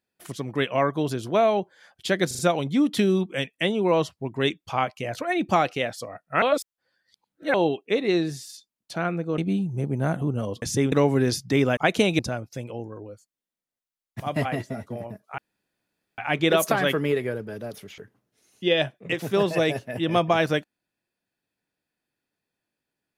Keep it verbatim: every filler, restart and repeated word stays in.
for some great articles as well. Check us out on YouTube and anywhere else where great podcasts or any podcasts are. All right? Yo, it is time to go. Maybe, maybe not. Who knows? I saved it over this daylight. I can't get time thing over with. My body's not going. I, I get it's up. It's time like, for me to go to bed. That's for sure. Yeah, it feels like yeah, my body's like,